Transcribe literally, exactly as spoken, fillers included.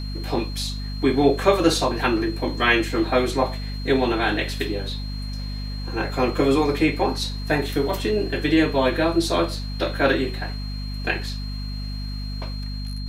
pumps. We will cover the solid handling pump range from Hoselock in one of our next videos. And that kind of covers all the key points. Thank you for watching a video by garden sites dot co dot U K. Thanks.